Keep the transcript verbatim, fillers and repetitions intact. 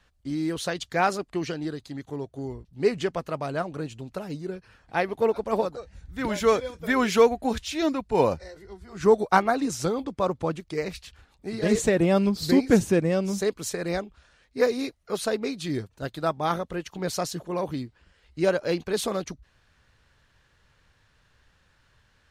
E eu saí de casa, porque o Janeiro aqui me colocou meio dia pra trabalhar, um grande de um traíra. Aí me colocou pra rodar. Viu o jogo, viu o jogo curtindo, pô. É, eu vi o jogo analisando para o podcast. E bem aí, sereno, bem, super sereno. Sempre sereno. E aí eu saí meio dia, aqui da Barra, pra gente começar a circular o Rio. E era, é impressionante o